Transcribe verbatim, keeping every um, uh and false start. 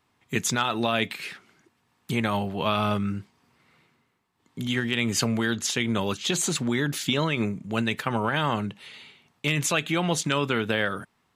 It's not like, you know, um, you're getting some weird signal. It's just this weird feeling when they come around, and it's like you almost know they're there.